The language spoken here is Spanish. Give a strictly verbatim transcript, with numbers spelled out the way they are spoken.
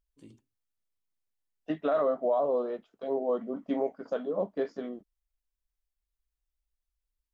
Sí. Sí, claro, he jugado. De hecho, tengo el último que salió, que es el